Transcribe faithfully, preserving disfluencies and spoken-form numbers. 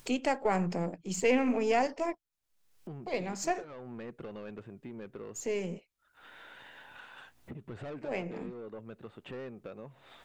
¿Quita cuánto? ¿Y ser muy alta? Un, bueno, ser... un metro, noventa centímetros. Sí. Y pues alta, bueno. Te digo, dos metros ochenta, ¿no?